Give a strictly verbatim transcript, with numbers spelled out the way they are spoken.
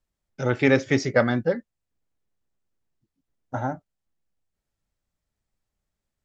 ¿Te refieres físicamente? Ajá.